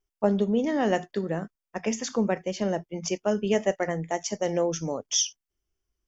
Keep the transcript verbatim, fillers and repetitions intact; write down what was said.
Quan dominen la lectura, aquesta es converteix en la principal via d'aprenentatge de nous mots.